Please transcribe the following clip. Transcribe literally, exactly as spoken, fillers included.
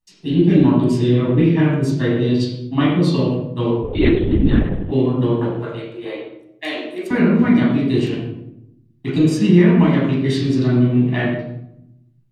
You can notice here we have this package Microsoft.php or .openAPI. And if I run my application, you can see here my application is running at